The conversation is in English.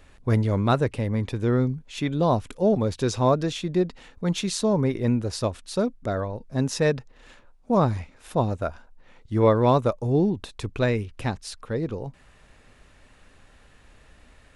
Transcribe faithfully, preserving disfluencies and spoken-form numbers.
When your mother came into the room, she laughed almost as hard as she did when she saw me in the soft soap barrel, and said, "Why, father, you are rather old to play cat's cradle."